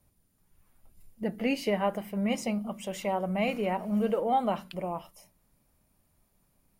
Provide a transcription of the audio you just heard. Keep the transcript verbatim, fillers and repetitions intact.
De plysje hat de fermissing op sosjale media ûnder de oandacht brocht.